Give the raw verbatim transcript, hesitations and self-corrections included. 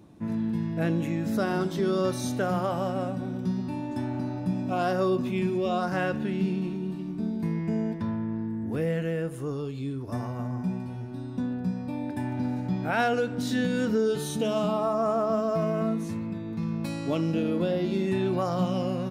and you found your star. I hope you are happy wherever you are. I look to the stars, wonder where you are.